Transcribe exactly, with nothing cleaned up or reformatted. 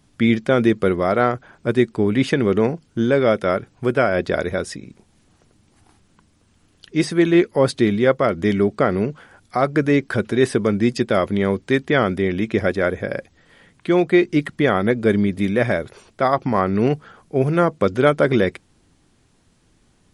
ਪੀੜਤਾਂ ਦੇ ਪਰਿਵਾਰਾਂ ਅਤੇ ਕੋਲੀਸ਼ਨ ਵੱਲੋਂ ਲਗਾਤਾਰ ਵਧਾਇਆ ਜਾ ਰਿਹਾ ਸੀ। ਇਸ ਵੇਲੇ ਆਸਟ੍ਰੇਲੀਆ ਭਰ ਦੇ ਲੋਕਾਂ ਨੂੰ ਅੱਗ ਦੇ ਖਤਰੇ ਸੰਬੰਧੀ ਚੇਤਾਵਨੀਆਂ ਉੱਤੇ ਧਿਆਨ ਦੇਣ ਲਈ ਕਿਹਾ ਜਾ ਰਿਹਾ ਹੈ, ਕਿਉਂਕਿ ਇੱਕ ਭਿਆਨਕ ਗਰਮੀ ਦੀ ਲਹਿਰ ਤਾਪਮਾਨ ਨੂੰ ਉਹਨਾਂ ਪੱਧਰਾਂ ਤੱਕ ਲੈ ਕੇ